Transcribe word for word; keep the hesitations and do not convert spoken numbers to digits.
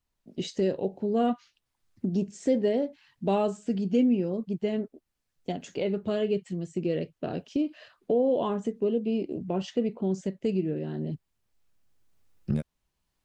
işte okula gitse de bazısı gidemiyor. Gidem yani çünkü eve para getirmesi gerek belki. O artık böyle bir başka bir konsepte giriyor yani.